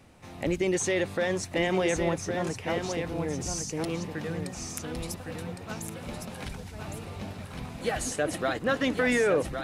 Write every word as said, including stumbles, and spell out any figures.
Anything to say to friends, family, Anything everyone sitting on the couch, family, everyone sitting on the couch for doing this? Just for doing this? Yes, that's right. Nothing for you.